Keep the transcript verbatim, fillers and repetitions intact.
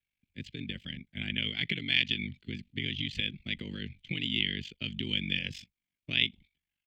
it's been different. And I know I could imagine because because you said like over twenty years of doing this, like